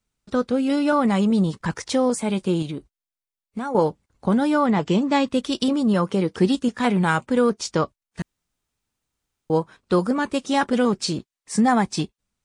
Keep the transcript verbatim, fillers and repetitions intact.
というような意味に拡張されている。なお、このような現代的意味におけるクリティカルなアプローチと、をドグマ的アプローチ、すなわち、